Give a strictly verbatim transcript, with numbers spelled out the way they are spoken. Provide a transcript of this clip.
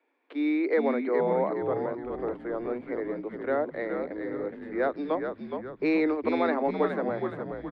Aquí, eh, bueno, yo actualmente estoy estudiando ingeniería industrial en, en mi universidad, ¿no? Y nosotros nos manejamos por semestre.